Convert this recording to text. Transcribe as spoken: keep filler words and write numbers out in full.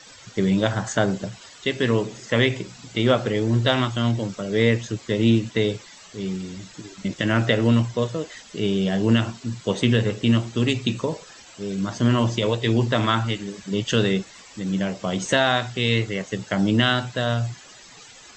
te vengas a Salta. Che, pero sabes que te iba a preguntar más o menos como para ver, sugerirte, eh, mencionarte algunas cosas, eh, algunos posibles destinos turísticos, eh, más o menos si a vos te gusta más el, el hecho de, de mirar paisajes, de hacer caminatas.